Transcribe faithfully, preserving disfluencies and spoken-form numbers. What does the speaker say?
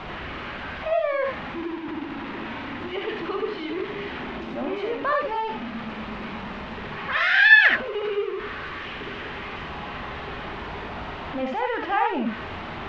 Don't you? Don't you bug me? Ah! Me sai do time.